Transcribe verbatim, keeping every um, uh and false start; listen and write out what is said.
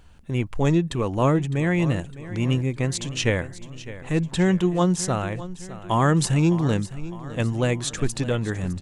and he pointed to a large marionette leaning against a chair, head turned to one side, arms hanging limp, and legs twisted under him.